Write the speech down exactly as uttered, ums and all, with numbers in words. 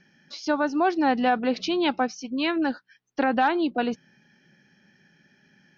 Все возможное для облегчения повседневных страданий палестинцев.